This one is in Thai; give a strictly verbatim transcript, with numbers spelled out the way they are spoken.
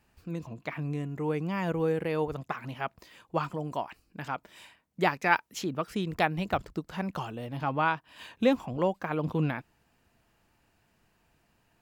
เรื่องของการเงินรวยง่ายรวยเร็วต่างๆนี่ครับวางลงก่อนนะครับอยากจะฉีดวัคซีนกันให้กับทุกๆท่านก่อนเลยนะครับว่าเรื่องของโลกการลงทุนนะ